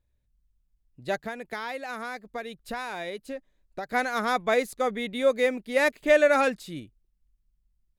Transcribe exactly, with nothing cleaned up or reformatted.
जखन काल्हि अहाँक परीक्षा अछि तखन अहाँ बैसि कऽ वीडियो गेम किएक खेल रहल छी?